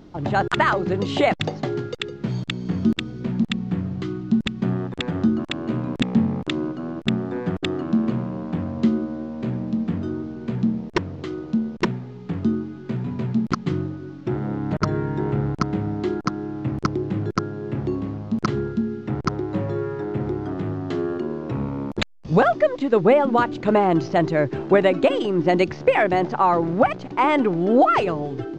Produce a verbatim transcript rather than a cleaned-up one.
Launch a thousand ships. Welcome to the Whale Watch Command Center, where the games and experiments are wet and wild.